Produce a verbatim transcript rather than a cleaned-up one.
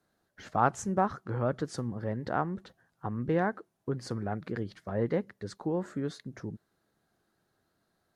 Schwarzenbach gehörte zum Rentamt Amberg und zum Landgericht Waldeck des Kurfürstentums.